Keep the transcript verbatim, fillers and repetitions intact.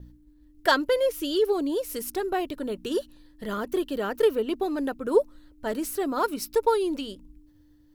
Company సీఈఓని system బయటకు నెట్టి, రాత్రికి రాత్రి వెళ్లిపొమ్మన్నప్పుడు పరిశ్రమ విస్తుపోయింది.